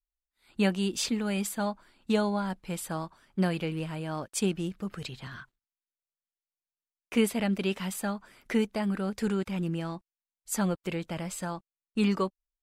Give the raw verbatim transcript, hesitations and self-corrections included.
여기 실로에서 여호와 앞에서 너희를 위하여 제비 뽑으리라. 그 사람들이 가서 그 땅으로 두루 다니며 성읍들을 따라서 일곱